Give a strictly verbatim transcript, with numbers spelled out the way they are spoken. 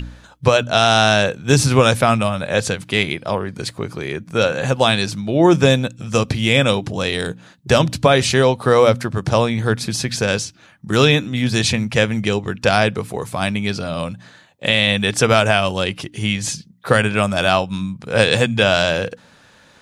But uh, this is what I found on S F Gate. I'll read this quickly. The headline is "More Than the Piano Player, Dumped by Sheryl Crow After Propelling Her to Success. Brilliant musician Kevin Gilbert died before finding his own." And it's about how like he's credited on that album. And uh,